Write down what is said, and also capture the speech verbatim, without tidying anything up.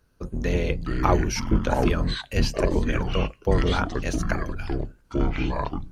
de auscultación está cubierto por la escápula.